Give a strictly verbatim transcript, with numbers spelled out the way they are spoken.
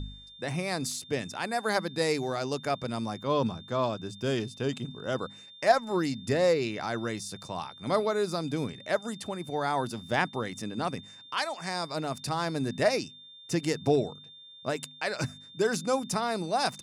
The hand spins. I never have a day where I look up and I'm like, oh my God, this day is taking forever. Every day I race the clock, no matter what it is I'm doing. Every twenty-four hours evaporates into nothing. I don't have enough time in the day to get bored. Like, I don't, there's no time left.